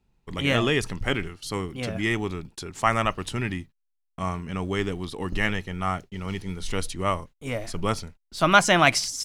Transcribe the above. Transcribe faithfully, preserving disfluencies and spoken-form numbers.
Like yeah. L A is competitive, so yeah. to be able to, to find that opportunity um, in a way that was organic and not, you know, anything that stressed you out, yeah, it's a blessing. So I'm not saying like